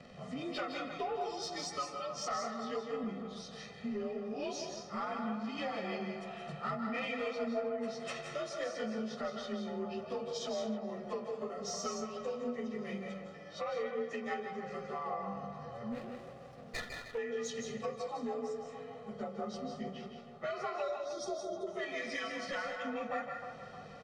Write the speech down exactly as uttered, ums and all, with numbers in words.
Vinde-me todos os que estão cansados e oprimidos, e eu vos aliviarei. Amém, meus amores. Não esqueça de buscar o Senhor de todo o seu amor, de todo o coração, de todo o entendimento. Só Ele tem a vida para tua alma. Beijos, fiquem todos com Deus. Até o próximo vídeo. Meus amores, estou muito feliz em anunciar que meu pai...